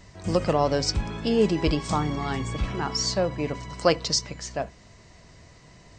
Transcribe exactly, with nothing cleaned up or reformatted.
Look at all those itty bitty fine lines. They come out so beautiful. The flake just picks it up.